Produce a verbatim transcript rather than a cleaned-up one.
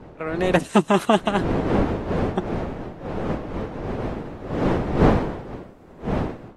Ronera.